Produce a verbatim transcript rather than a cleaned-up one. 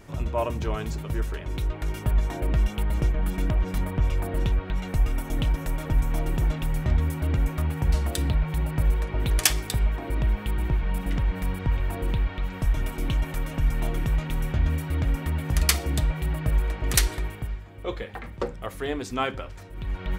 and bottom joins of your frame. Okay, our frame is now built.